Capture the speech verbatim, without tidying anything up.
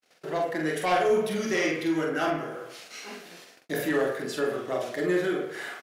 Republican, they try, oh, do they do a number if you're a conservative Republican?